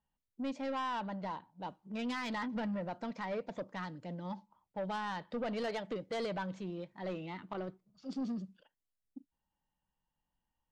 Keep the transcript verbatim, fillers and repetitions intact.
ไม่ใช่ว่ามันจะแบบง่ายๆนะมันเหมือนแบบต้องใช้ประสบการณ์เหมือนกันเนาะเพราะว่าทุกวันนี้เรายังตื่นเต้นเลยบางทีอะไรอย่างเงี้ยพอเรา